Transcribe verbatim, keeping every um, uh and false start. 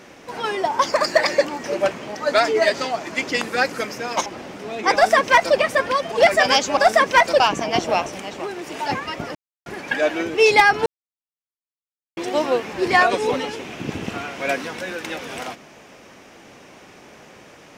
Bah, et attends, dès qu'il y a une vague comme ça... Attends, sa patte, regarde sa patte, regarde sa patte, attends, sa patte. C'est un nageoire, c'est un nageoire. Oui, mais c'est sa patte. Il a le... Mais il est amour. Trop beau. Il est amour. Voilà, viens, viens, voilà.